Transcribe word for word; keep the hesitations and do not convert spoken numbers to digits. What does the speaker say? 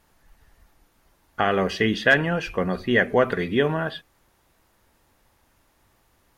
A los seis años conocía cuatro idiomas.